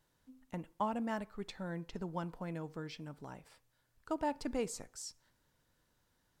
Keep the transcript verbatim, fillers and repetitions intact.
An automatic return to the one point oh version of life. Go back to basics.